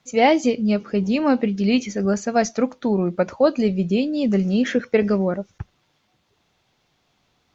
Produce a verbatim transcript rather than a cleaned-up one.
связи необходимо определить и согласовать структуру и подход для ведения дальнейших переговоров.